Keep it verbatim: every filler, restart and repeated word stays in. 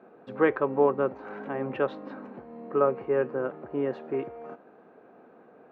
This breaker board that I am just plug here the E S P